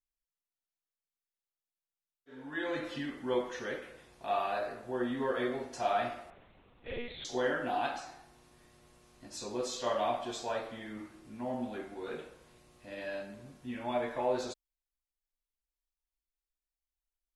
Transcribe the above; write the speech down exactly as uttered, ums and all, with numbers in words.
Really cute rope trick uh, where you are able to tie a square knot. And so let's start off just like you normally would. And you know why they call this a